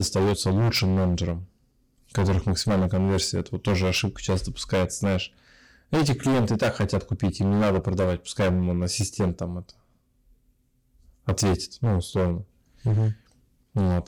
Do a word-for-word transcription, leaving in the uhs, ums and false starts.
остается лучшим менеджером, у которых максимальная конверсия. Это вот тоже ошибка часто допускается, знаешь. Эти клиенты и так хотят купить, им не надо продавать, пускай ему ассистент там это ответит, ну, условно. Угу. Вот.